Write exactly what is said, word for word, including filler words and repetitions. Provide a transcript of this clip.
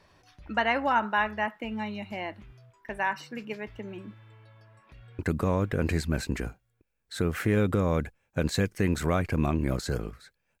But I want back that thing on your head, because Ashley gave it to me. To God and his messenger. So fear God, and set things right among yourselves,